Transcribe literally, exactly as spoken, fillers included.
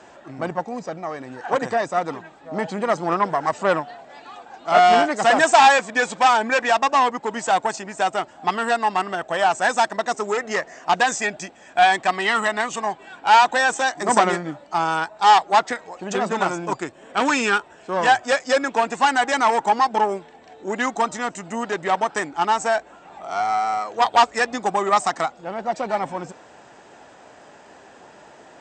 Mani pa ko said na we na ye what the kai said no me tunu jona so no number my friend no sanya sa ha fide super mre bia baba obi ko bisa akwachi bisa san ma me hwe no ma no me koya sa esa ka meka se we die adanse enti nka me hwe na nso no akoya se ah ah what okay and we ya ya ni quantify na dia na wo koma bro would you continue to do the duabo thing and answer uh what what ya din ko bo we wasakra ya meka cha Ghana for